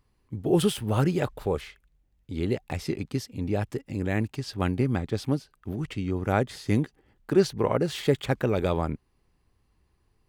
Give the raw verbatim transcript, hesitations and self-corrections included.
بہٕ اوسُس واریاہ خوش ییٚلہ اسہ أکس انڈیا تہٕ انگلینڈ کس ون ڈے میچس منٛز وُچھ یوراج سنگھ کرس براڈس شےٚ چھکہٕ لگاوان۔